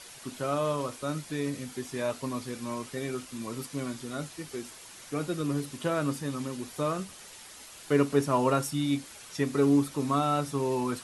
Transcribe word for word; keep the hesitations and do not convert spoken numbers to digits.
escuchaba bastante, empecé a conocer nuevos géneros como esos que me mencionaste, pues yo antes no los escuchaba, no sé, no me gustaban, pero pues ahora sí siempre busco más o